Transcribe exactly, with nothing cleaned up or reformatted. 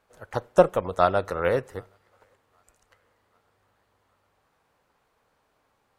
अठहत्तर का मुताला कर रहे थे।